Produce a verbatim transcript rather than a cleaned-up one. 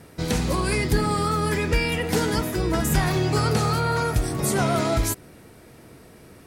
Uydur bir kılıfıma sen bunu çok